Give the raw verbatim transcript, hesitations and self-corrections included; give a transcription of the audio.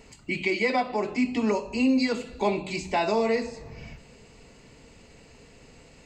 y que lleva por título Indios Conquistadores,